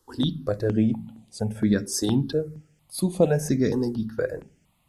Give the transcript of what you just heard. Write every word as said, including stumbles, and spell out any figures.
Lithium-Ionen-Batterien sind für Jahrzehnte zuverlässige Energiequellen.